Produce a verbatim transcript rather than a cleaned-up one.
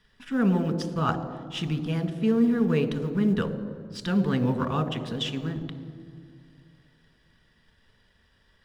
After a moment's thought, she began feeling her way to the window, stumbling over objects as she went.